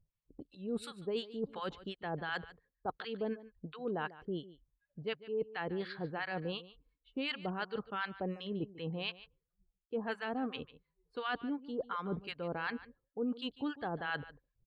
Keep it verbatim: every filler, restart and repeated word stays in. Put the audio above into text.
یوسف زئی کی فوج کی تعداد تقریباً دو لاکھ تھی، جبکہ تاریخ ہزارہ میں شیر بہادر خان پنی لکھتے ہیں کہ ہزارہ میں سواتیوں کی آمد کے دوران ان کی کل تعداد